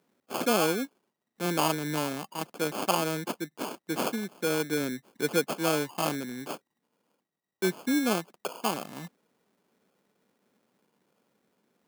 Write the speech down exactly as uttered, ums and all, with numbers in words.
So, went on and on, after silence the, the two third in, with its low harmonies. The theme of color